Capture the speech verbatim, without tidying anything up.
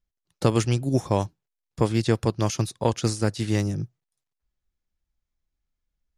To brzmi głucho — powiedział podnosząc oczy z zadziwieniem.